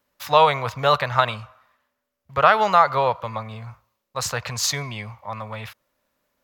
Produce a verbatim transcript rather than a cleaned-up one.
flowing with milk and honey. But I will not go up among you, lest I consume you on the way.